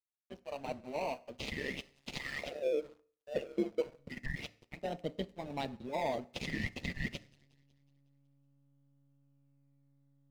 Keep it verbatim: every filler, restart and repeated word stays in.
on my blog. I gotta put this on my blog.